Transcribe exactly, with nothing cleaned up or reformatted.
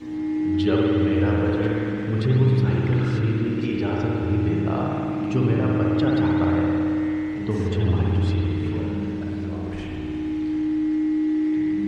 जब मेरा बजट मुझे वो साइकिल खरीदने की इजाज़त नहीं देता जो मेरा बच्चा चाहता है, तो मुझे मायूसी होती है।